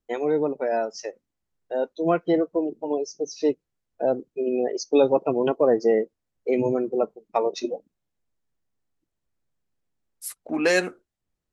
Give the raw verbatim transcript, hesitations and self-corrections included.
Memorable হয়ে আছে। আহ, তোমার কি এরকম কোনো স্পেসিফিক স্কুলের কথা মনে পড়ে যে এই মোমেন্ট গুলা খুব ভালো ছিল? স্কুলের